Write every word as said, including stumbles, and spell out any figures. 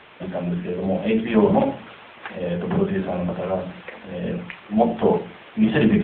なんですけれども、エイチビーオー の、えー、とプロデューサーの方が、えー、もっと見せるべき